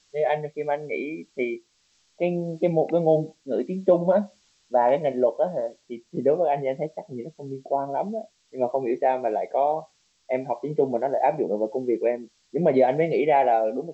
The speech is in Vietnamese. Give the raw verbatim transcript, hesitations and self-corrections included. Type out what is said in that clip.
Nên anh khi mà anh nghĩ thì cái cái một cái ngôn ngữ tiếng Trung á và cái ngành luật á thì thì đối với anh thì anh thấy chắc gì nó không liên quan lắm á, nhưng mà không hiểu sao mà lại có em học tiếng Trung mà nó lại áp dụng được vào công việc của em. Nhưng mà giờ anh mới nghĩ ra là đúng là